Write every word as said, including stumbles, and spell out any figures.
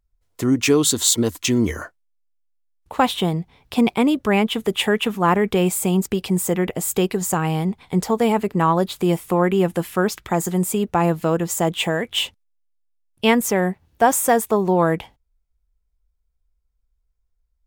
Through Joseph Smith, Junior Question: Can any branch of the Church of Latter-day Saints be considered a stake of Zion until they have acknowledged the authority of the First Presidency by a vote of said church? Answer: Thus says the Lord.